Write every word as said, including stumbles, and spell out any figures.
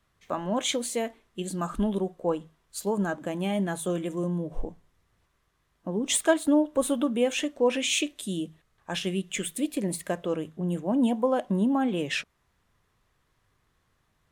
поморщился и взмахнул рукой, словно отгоняя назойливую муху. Луч скользнул по задубевшей коже щеки, оживить чувствительность которой у него не было ни малейшего.